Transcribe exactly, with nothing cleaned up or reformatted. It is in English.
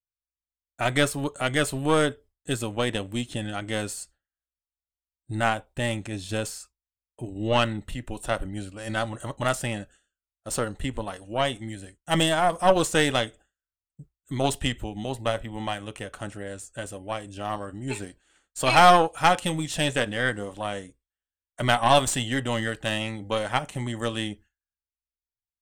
I guess I guess what is a way that we can, I guess, not think is just one people type of music. And I'm, when I'm saying a certain people, like white music, I mean, I I would say like most people, most black people might look at country as, as a white genre of music. So how how can we change that narrative? Like, I mean, obviously you're doing your thing, but how can we really